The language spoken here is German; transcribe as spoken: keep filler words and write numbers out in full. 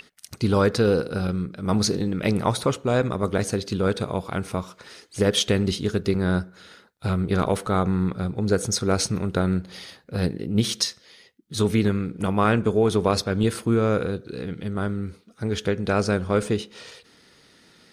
die Leute, ähm, man muss in einem engen Austausch bleiben, aber gleichzeitig die Leute auch einfach selbstständig ihre Dinge, ähm, ihre Aufgaben ähm, umsetzen zu lassen und dann äh, nicht so wie in einem normalen Büro, so war es bei mir früher äh, in, in meinem Angestellten-Dasein häufig,